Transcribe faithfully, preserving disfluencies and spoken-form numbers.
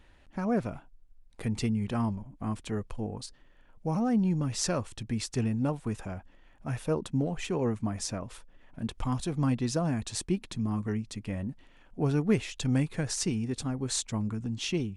However, continued Armand after a pause, while I knew myself to be still in love with her, I felt more sure of myself, and part of my desire to speak to Marguerite again was a wish to make her see that I was stronger than she.